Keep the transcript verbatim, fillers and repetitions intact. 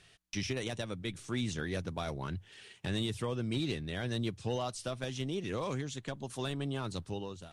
You should. You have to have a big freezer. You have to buy one. And then you throw the meat in there, and then you pull out stuff as you need it. Oh, here's a couple of filet mignons. I'll pull those out.